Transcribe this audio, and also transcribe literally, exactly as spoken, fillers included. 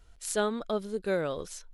Some of the girls.